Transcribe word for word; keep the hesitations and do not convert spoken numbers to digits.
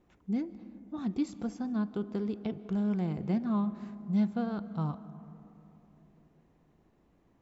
Then !wah! This person ah totally act blur leh then hor never uh